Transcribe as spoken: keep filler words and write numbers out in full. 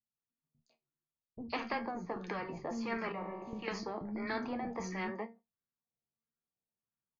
Esta conceptualización de lo religioso no tiene antecedentes